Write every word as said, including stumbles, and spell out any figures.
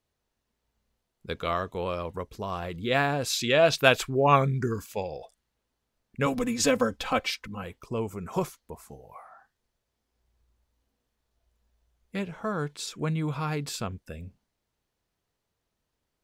The gargoyle replied, "Yes, yes, that's wonderful. Nobody's ever touched my cloven hoof before." It hurts when you hide something.